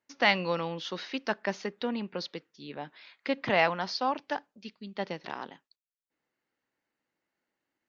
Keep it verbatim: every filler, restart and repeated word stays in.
Sostengono un soffitto a cassettoni in prospettiva, che crea una sorta di quinta teatrale.